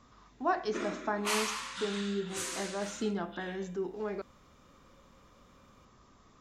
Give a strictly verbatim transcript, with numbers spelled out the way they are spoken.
What is the funniest thing you have ever seen your parents do? Oh my god.